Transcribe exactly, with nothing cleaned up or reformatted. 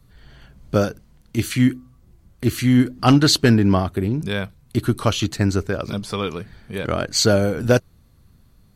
But if you if you underspend in marketing, yeah. it could cost you tens of thousands. Absolutely, yeah. Right. So that